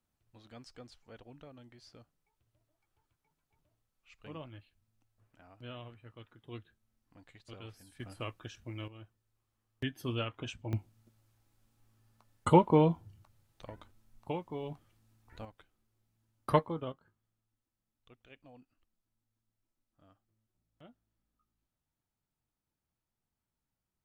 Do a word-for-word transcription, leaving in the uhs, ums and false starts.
Musst du ganz, ganz weit runter und dann gehst du... Springen. Oder auch nicht. Ja. Ja, habe ich ja gerade gedrückt. Man kriegt es auf jeden Fall. Ist viel zu abgesprungen dabei. Viel zu sehr abgesprungen. Coco. Dog. Coco. Dog. Coco Dog. Drück direkt nach unten. Ja. Hä?